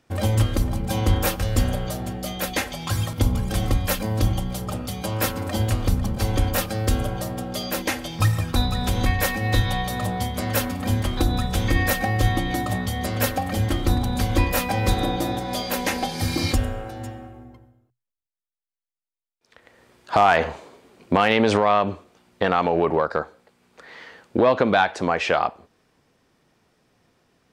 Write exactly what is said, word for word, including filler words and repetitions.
Hi, my name is Rob and I'm a woodworker. Welcome back to my shop.